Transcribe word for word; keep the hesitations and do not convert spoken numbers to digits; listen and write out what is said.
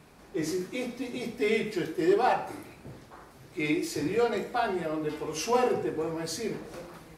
Es decir, este, este hecho, este debate que se dio en España, donde por suerte podemos decir